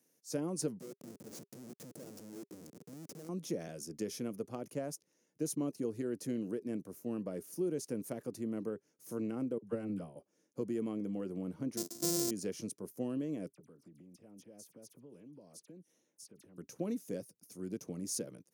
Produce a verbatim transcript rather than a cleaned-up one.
Sounds of Jazz edition of the podcast. This month you'll hear a tune written and performed by flutist and faculty member Fernando Brandal. He'll be among the more than one hundred musicians performing at the Berkeley Beantown Jazz Festival in Boston, September twenty-fifth through the twenty-seventh.